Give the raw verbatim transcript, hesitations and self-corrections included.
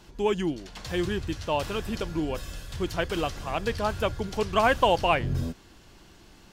ตัวอยู่ให้รีบติดต่อเจ้าหน้าที่ตำรวจเพื่อใช้เป็นหลักฐานในการจับกุมคนร้ายต่อไป